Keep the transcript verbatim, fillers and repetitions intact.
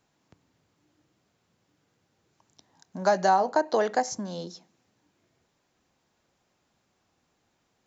гадалка только с ней